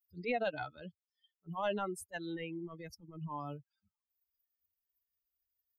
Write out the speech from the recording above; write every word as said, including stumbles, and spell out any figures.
funderar över. Man har en anställning, man vet vad man har.